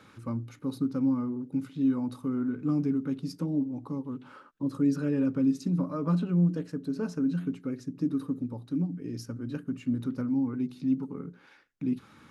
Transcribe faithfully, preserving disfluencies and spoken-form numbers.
Enfin, je pense notamment euh, au conflit entre le- l'Inde et le Pakistan ou encore euh, entre Israël et la Palestine. Enfin, à partir du moment où tu acceptes ça, ça veut dire que tu peux accepter d'autres comportements et ça veut dire que tu mets totalement euh, l'équilibre, euh,